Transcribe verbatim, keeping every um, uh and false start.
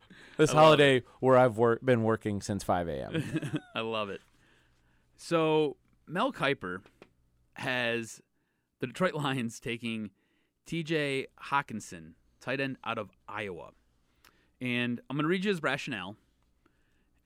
This holiday it. where I've wor- been working since five a.m. I love it. So Mel Kiper has the Detroit Lions taking T J Hockenson, tight end out of Iowa. And I'm going to read you his rationale.